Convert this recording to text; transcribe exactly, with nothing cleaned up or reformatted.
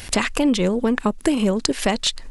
Jack and Jill went up the hill to fetch